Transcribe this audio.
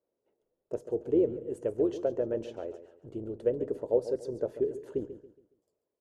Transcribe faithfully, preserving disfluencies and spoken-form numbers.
Das Problem ist der Wohlstand der Menschheit, und die notwendige Voraussetzung dafür ist Frieden.